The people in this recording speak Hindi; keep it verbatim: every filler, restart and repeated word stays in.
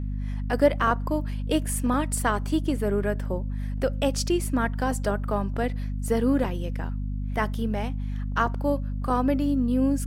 अगर आपको एक स्मार्ट साथी की ज़रूरत हो तो H T Smartcast dot com पर ज़रूर आइएगा, ताकि मैं आपको कॉमेडी, न्यूज़,